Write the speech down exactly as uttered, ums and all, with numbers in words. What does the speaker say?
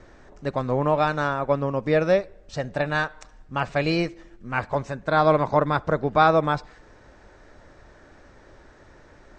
de cuando uno gana o cuando uno pierde, se entrena más feliz, más concentrado, a lo mejor más preocupado, más...